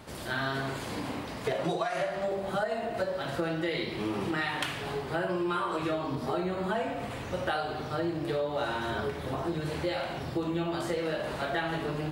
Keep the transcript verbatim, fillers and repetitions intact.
một ai một hơi bất bật khơi gì mà hơi máu ở dòng hơi nhôm hết bất tờ hơi vô à máu vô sẽ đeo cùng nhau mà xe ở đang thì cùng